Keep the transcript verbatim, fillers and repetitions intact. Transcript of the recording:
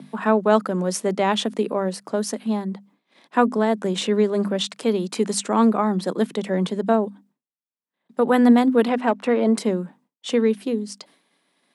How welcome was the dash of the oars close at hand. How gladly she relinquished Kitty to the strong arms that lifted her into the boat. But when the men would have helped her into, she refused.